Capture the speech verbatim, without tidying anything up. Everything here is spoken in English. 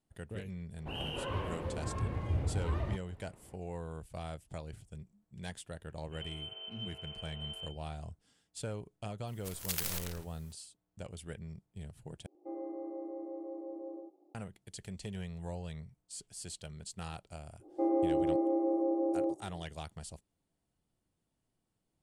record right. written and road tested. So, you know, we've got four or five probably for the next record already. Mm-hmm. We've been playing them for a while. So uh, Gone Go is one of the earlier ones that was written, you know, for kind of it's a continuing rolling s- system. It's not, uh, you know, we don't. I don't, I don't like lock myself